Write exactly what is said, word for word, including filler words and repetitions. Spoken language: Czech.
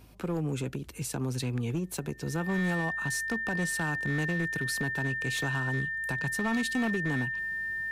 cukru, může být i samozřejmě víc, aby to zavonilo, a sto padesát mililitrů smetany ke šlehání. Tak a co vám ještě nabídneme?